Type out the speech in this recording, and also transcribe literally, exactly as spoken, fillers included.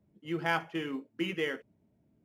you have to be there